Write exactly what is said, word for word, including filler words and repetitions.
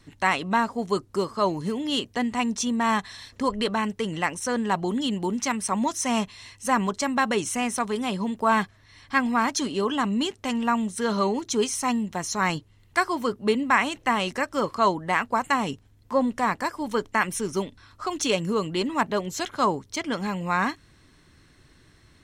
tại ba khu vực cửa khẩu hữu nghị Tân Thanh Chi Ma thuộc địa bàn tỉnh Lạng Sơn là bốn nghìn bốn trăm sáu mươi mốt xe, giảm một trăm ba mươi bảy xe so với ngày hôm qua. Hàng hóa chủ yếu là mít, thanh long, dưa hấu, chuối xanh và xoài. Các khu vực bến bãi tại các cửa khẩu đã quá tải, gồm cả các khu vực tạm sử dụng, không chỉ ảnh hưởng đến hoạt động xuất khẩu, chất lượng hàng hóa,